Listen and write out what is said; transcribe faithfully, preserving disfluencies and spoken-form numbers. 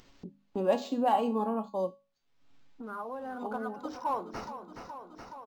مبقاش فيه بقى اي مرارة خالص. معقولة انا ما جربتوش خالص.